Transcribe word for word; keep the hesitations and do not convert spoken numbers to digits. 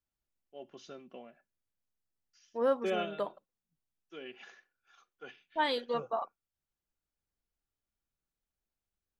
我不是很懂哎。我也不是很懂。对，对。换一个吧。